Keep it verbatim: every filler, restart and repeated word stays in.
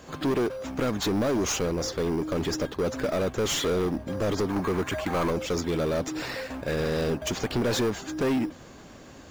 który wprawdzie ma już na swoim koncie statuetkę, ale też bardzo długo wyczekiwaną przez wiele lat. Czy w takim razie w tej